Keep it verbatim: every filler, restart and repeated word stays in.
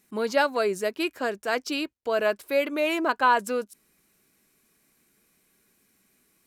म्हज्या वैजकी खर्चाची परतफेड मेळ्ळी म्हाका आजूच.